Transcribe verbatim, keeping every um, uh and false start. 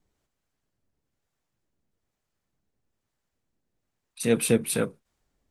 Siap, siap, siap.